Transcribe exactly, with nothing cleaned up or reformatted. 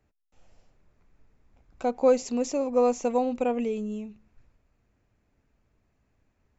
какой смысл в голосовом управлении